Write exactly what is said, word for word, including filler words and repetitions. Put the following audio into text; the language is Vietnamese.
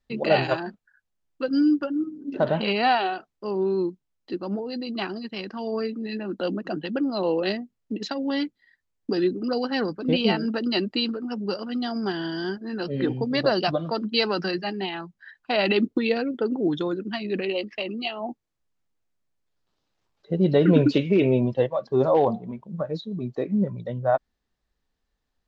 Kể Mỗi lần gặp cả vẫn vẫn vẫn thật á? thế à. Ừ, chỉ có mỗi cái tin nhắn như thế thôi nên là tớ mới cảm thấy bất ngờ ấy, bị sốc ấy. Bởi vì cũng đâu có thay đổi, vẫn Thế đi thì ăn, vẫn nhắn tin, vẫn gặp gỡ với nhau mà, nên là ừ, kiểu không biết vẫn là gặp vẫn con kia vào thời gian nào, hay là đêm khuya lúc tớ ngủ rồi vẫn hay rồi đấy đến phén nhau. thế thì đấy, mình chính vì mình thấy mọi thứ nó ổn thì mình cũng phải hết sức bình tĩnh để mình đánh giá.